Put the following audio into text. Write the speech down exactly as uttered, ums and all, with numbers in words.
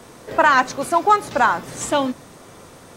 Prático. São quantos pratos? São